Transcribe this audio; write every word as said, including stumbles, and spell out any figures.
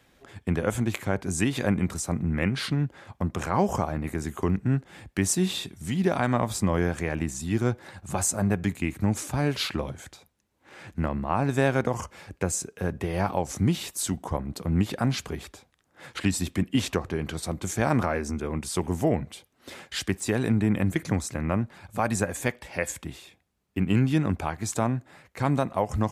In der Öffentlichkeit sehe ich einen interessanten Menschen und brauche einige Sekunden, bis ich wieder einmal aufs Neue realisiere, was an der Begegnung falsch läuft. Normal wäre doch, dass äh, der auf mich zukommt und mich anspricht. Schließlich bin ich doch der interessante Fernreisende und es so gewohnt. Speziell in den Entwicklungsländern war dieser Effekt heftig. In Indien und Pakistan kam dann auch noch